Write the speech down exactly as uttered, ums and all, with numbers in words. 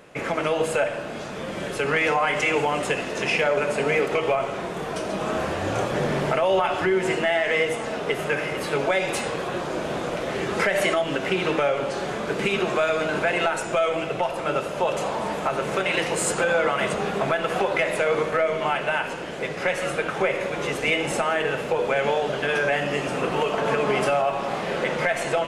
Become an ulcer. It's a real ideal one to, to show. That's a real good one. And all that bruising there is, it's the, it's the weight pressing on the pedal bone. The pedal bone, the very last bone at the bottom of the foot, has a funny little spur on it, and when the foot gets overgrown like that, it presses the quick, which is the inside of the foot where all the nerve endings and the blood capillaries are. It presses on